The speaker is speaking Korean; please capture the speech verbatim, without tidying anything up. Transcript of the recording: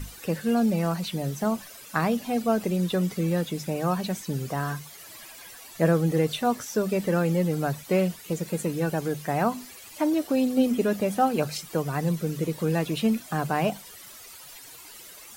이렇게 흘렀네요 하시면서 I have a dream 좀 들려주세요 하셨습니다. 여러분들의 추억 속에 들어있는 음악들 계속해서 이어가 볼까요? 삼육구이 님 비롯해서 역시 또 많은 분들이 골라주신 아바의